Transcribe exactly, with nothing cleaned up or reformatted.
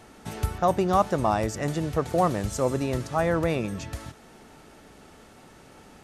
helping optimize engine performance over the entire range.